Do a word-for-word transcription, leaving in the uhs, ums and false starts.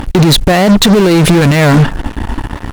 It is bad to believe you in error.